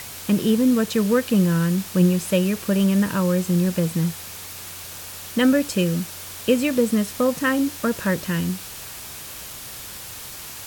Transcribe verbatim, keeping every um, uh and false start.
and even what you're working on when you say you're putting in the hours in your business. Number two, is your business full-time or part-time?